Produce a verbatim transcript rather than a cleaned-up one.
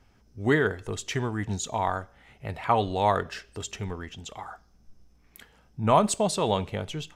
where those tumor regions are, and how large those tumor regions are. Non-small cell lung cancers